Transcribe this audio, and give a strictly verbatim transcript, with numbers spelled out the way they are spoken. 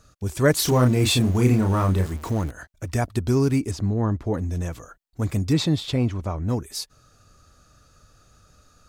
With threats to our nation waiting around every corner, adaptability is more important than ever. When conditions change without notice,